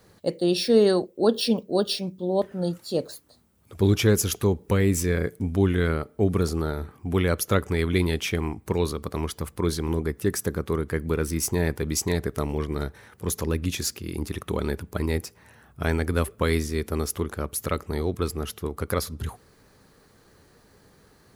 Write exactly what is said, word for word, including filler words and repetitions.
Это еще и очень-очень плотный текст. Получается, что поэзия более образное, более абстрактное явление, чем проза, потому что в прозе много текста, который как бы разъясняет, объясняет, и там можно просто логически, интеллектуально это понять. А иногда в поэзии это настолько абстрактно и образно, что как раз вот приходит.